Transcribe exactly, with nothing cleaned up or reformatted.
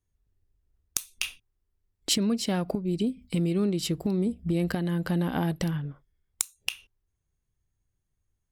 Kimu kyakubiri emirundi kikumi byenkanankana ataano.